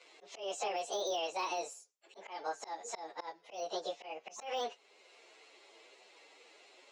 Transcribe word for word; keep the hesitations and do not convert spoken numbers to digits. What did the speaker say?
for your service, eight years. That is incredible. So, so uh, really thank you for, for serving.